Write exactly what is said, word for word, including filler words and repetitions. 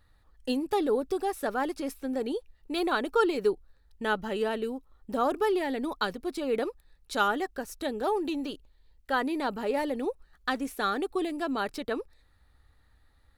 ఇంత లోతుగా సవాలు చేస్తుందని నేను అనుకోలేదు! నా భయాలు, దౌర్బల్యాలను అదుపు చేయడం చాలా కష్టంగా ఉండింది, కానీ నా భయాలను అది సానుకూలంగా మార్చటం